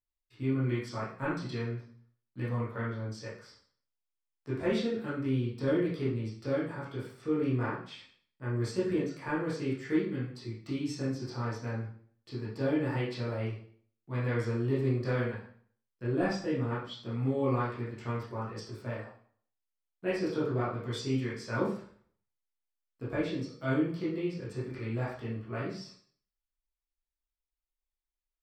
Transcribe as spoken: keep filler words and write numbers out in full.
human leukocyte antigens live on chromosome six. The patient and the donor kidneys don't have to fully match, and recipients can receive treatment to desensitize them to the donor H L A when there is a living donor. The less they match, the more likely the transplant is to fail. Next, let's talk about the procedure itself. The patient's own kidneys are typically left in place.